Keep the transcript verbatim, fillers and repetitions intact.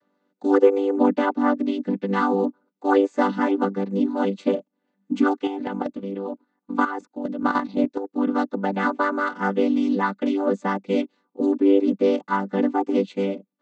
કુળની મોટાભાગની ઘટનાઓ કોઈ સહાય વગરની હોય છે. જો કે રમતવીરો વાસકૂદમાં હેતુપૂર્વક બનાવવામાં આવેલી લાકડીઓ સાથે ઊભી રીતે આગળ વધે છે.